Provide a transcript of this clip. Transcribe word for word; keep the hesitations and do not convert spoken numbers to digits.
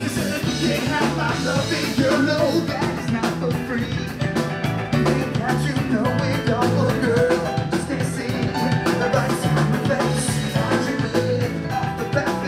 Listen, you can't have my loving, girl, no, that is not for free. Without you know it all for girl, just can't see the right side of the face. How'd you live off the back